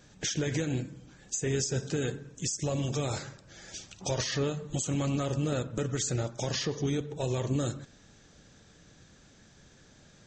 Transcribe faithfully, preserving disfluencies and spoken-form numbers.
эшләгән сәясәте исламга каршы, мусульманнарны бер-берсенә каршы куеп, аларны